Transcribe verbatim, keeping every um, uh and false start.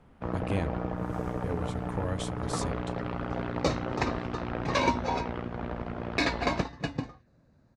Again, there was a chorus of assent.